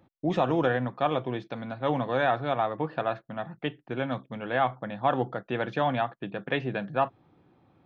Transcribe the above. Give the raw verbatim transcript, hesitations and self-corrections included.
U S A luurelennuki allatulistamine, Lõuna-Korea sõjalaeva põhjalaskmine, rakettide lennutamine üle Jaapani, arvukad diversiooniaktid ja presidendi tap-